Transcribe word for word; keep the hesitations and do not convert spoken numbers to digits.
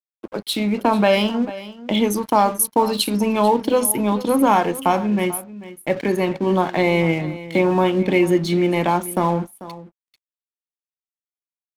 Eu tive também resultados positivos em outras, em outras áreas, sabe? Mas, é, por exemplo, na- é, tem uma empresa de mineração